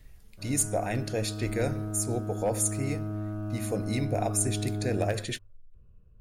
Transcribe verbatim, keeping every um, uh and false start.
Dies beeinträchtige, so Borowski, die von ihm beabsichtigte Leichtigkeit.